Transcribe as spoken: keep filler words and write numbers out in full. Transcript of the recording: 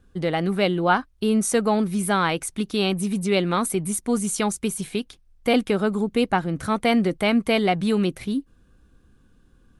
de la nouvelle loi et une seconde visant à expliquer individuellement ces dispositions spécifiques, telles que regroupées par une trentaine de thèmes tels la biométrie,